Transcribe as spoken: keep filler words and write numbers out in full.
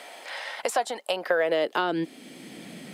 is such an anchor in it. Um,